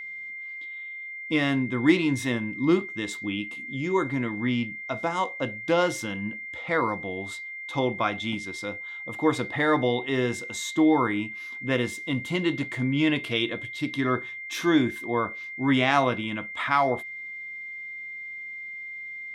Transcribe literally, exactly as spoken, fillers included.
In the readings in Luke this week, you are going to read about a dozen parables told by Jesus. Uh, of course, a parable is a story that is intended to communicate a particular truth or reality in a powerful